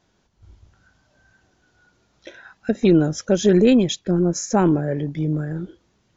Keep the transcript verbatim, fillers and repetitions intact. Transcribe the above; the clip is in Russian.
афина скажи лене что она самая любимая